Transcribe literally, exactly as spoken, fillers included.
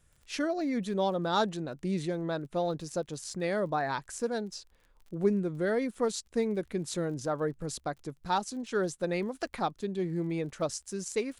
Surely you do not imagine that these young men fell into such a snare by accident, when the very first thing that concerns every prospective passenger is the name of the captain to whom he entrusts his safety.